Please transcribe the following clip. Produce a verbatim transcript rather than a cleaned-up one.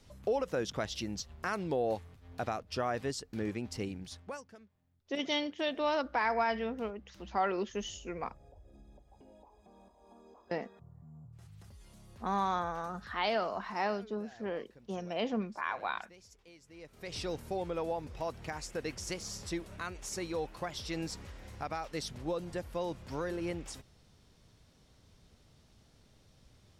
All of those questions and more about drivers moving teams. Welcome. 最近最多的八卦就是吐槽刘诗诗嘛。对。嗯，还有还有就是也没什么八卦了。This is the official Formula One podcast that exists to answer your questions about this wonderful, brilliant